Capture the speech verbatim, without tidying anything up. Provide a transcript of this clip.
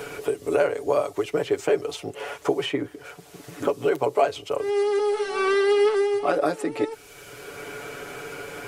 the malaria work, which made it famous and for which he got the Nobel Prize and so on. I, I think it